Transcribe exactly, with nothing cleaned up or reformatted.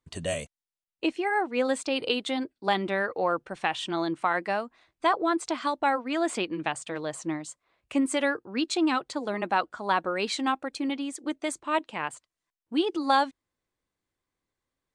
today. If you're a real estate agent, lender, or professional in Fargo that wants to help our real estate investor listeners, consider reaching out to learn about collaboration opportunities with this podcast. We'd love